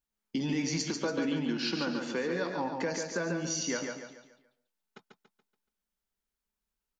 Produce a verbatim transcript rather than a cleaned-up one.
Il n'existe pas de ligne de chemin de fer en Castagniccia.